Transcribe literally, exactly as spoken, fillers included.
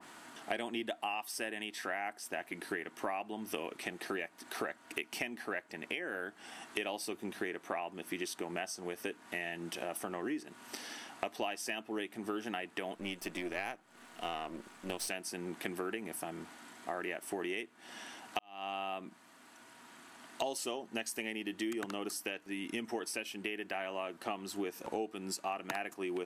I don't need to offset any tracks. That can create a problem, though it can correct correct it can correct an error. It also can create a problem if you just go messing with it and uh, for no reason. Apply sample rate conversion. I don't need to do that. Um, no sense in converting if I'm already at forty-eight. Um, Also, next thing I need to do, you'll notice that the import session data dialog comes with, opens automatically with